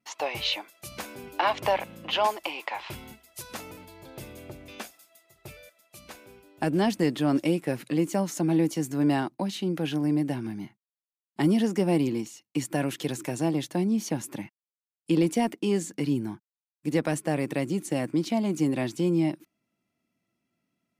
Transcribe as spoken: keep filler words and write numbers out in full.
стоящим. Автор Джон Эйков. Однажды Джон Эйков летел в самолете с двумя очень пожилыми дамами. Они разговорились, и старушки рассказали, что они сестры, и летят из Рино, где по старой традиции отмечали день рождения